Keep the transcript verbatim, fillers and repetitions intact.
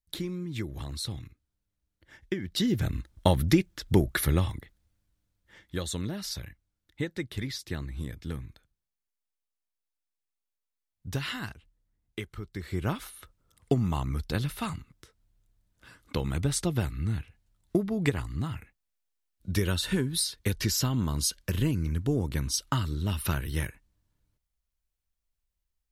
Kim Johansson. Utgiven av Ditt bokförlag. Jag som läser heter Christian Hedlund. Det här är Putte Giraff och Mammut Elefant. De är bästa vänner och bor grannar. Deras hus är tillsammans regnbågens alla färger.